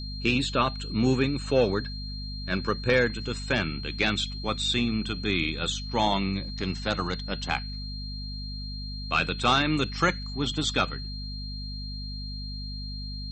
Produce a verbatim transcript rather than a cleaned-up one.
He stopped moving forward and prepared to defend against what seemed to be a strong Confederate attack. By the time the trick was discovered,